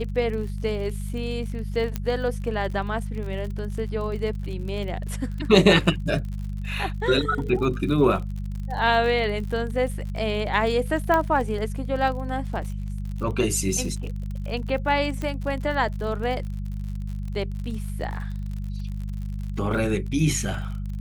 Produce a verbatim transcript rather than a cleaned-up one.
pero usted sí, si usted es de los que las da más primero, entonces yo voy de primeras. Adelante, continúa. A ver, entonces, eh, ahí esta está fácil, es que yo le hago unas fáciles. Ok, sí, sí, ¿En, sí. Qué, ¿En qué país se encuentra la Torre de Pisa? Torre de Pisa.